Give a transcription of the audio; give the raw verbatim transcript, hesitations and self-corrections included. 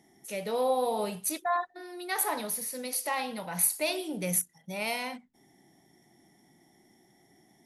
けど、一番皆さんにお勧めしたいのがスペインですかね。